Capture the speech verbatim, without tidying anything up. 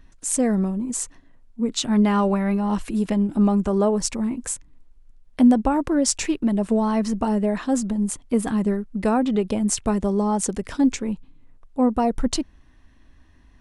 ceremonies, which are now wearing off even among the lowest ranks, and the barbarous treatment of wives by their husbands is either guarded against by the laws of the country or by particular